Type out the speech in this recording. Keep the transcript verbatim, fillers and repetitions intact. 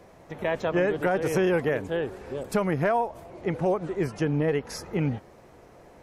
To catch up. Yeah, great to see you again. Too. Yeah. Tell me, how important is genetics in